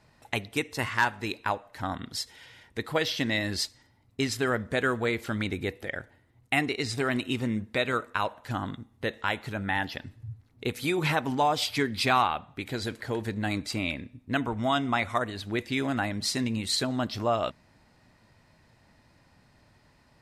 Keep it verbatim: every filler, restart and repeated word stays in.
I get to have the outcomes. The question is, is there a better way for me to get there? And is there an even better outcome that I could imagine? If you have lost your job because of covid nineteen, number one, my heart is with you and I am sending you so much love.